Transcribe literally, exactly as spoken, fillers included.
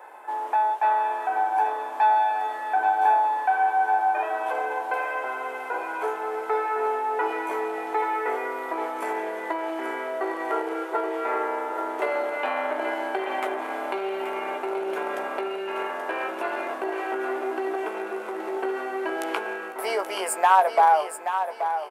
V O B is not about.